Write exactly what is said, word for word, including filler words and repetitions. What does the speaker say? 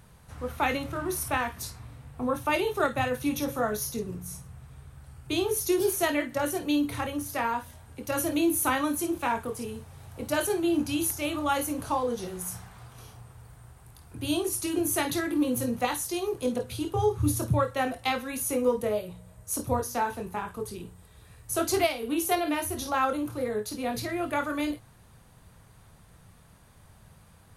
We're fighting for respect, and we're fighting for a better future for our students. Being student-centered doesn't mean cutting staff. It doesn't mean silencing faculty. It doesn't mean destabilizing colleges. Being student-centered means investing in the people who support them every single day, support staff and faculty. So today, we send a message loud and clear to the Ontario government